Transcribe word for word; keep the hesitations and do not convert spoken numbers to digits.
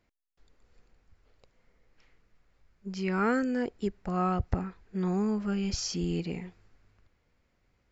диана и папа новая серия